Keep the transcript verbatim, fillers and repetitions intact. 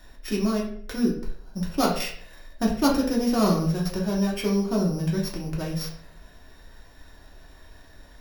She might droop and flush and flutter to his arms as to her natural home and resting place.